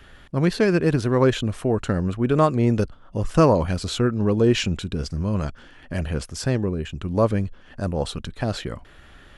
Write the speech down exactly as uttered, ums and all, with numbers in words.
When we say that it is a relation of four terms, we do not mean that Othello has a certain relation to Desdemona, and has the same relation to Loving and also to Cassio.